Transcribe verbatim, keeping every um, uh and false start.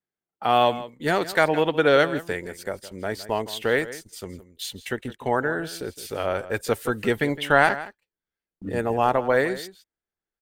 Um, you know, it's got a little bit of everything. It's got some nice long straights, some some tricky corners. It's uh, it's a forgiving track in a lot of ways.